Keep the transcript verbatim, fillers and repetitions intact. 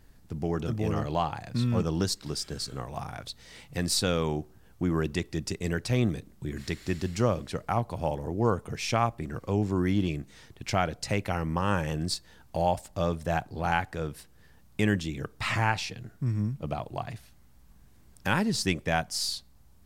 the boredom, the boredom. in our lives mm. or the listlessness in our lives. And so we were addicted to entertainment. We were addicted to drugs or alcohol or work or shopping or overeating to try to take our minds off of that lack of energy or passion mm-hmm. about life. And I just think that's